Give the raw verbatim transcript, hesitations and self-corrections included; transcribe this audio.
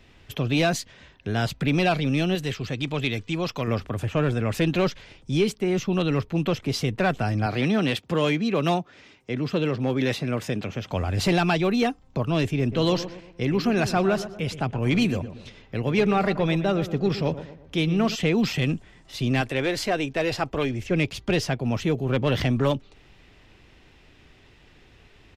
Estos días las primeras reuniones de sus equipos directivos con los profesores de los centros, y este es uno de los puntos que se trata en las reuniones: prohibir o no el uso de los móviles en los centros escolares. En la mayoría, por no decir en todos, el uso en las aulas está prohibido. El Gobierno ha recomendado este curso que no se usen sin atreverse a dictar esa prohibición expresa, como sí ocurre, por ejemplo,